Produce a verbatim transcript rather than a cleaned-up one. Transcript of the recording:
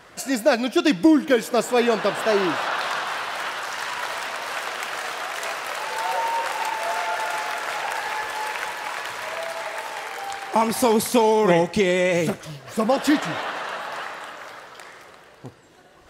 Не знаю, ну что ты булькаешь на своем там стоишь? I'm so sorry. Окей. Okay. Замолчите.